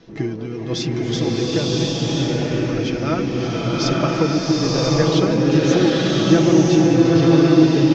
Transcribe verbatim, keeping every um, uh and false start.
Que de, dans six pour cent des cas de l'équipe nationale, c'est parfois beaucoup d'aide à la personne qu'il faut bien volontiers.